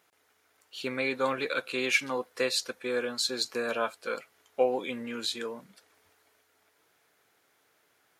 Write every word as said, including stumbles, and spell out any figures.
He made only occasional Test appearances thereafter, all in New Zealand.